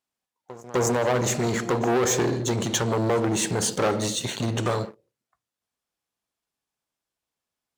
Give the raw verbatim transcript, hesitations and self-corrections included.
Poznawaliśmy ich po głosie, dzięki czemu mogliśmy sprawdzić ich liczbę.